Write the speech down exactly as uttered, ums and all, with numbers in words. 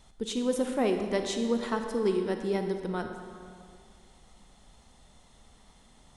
but she was afraid that she would have to leave at the end of the month.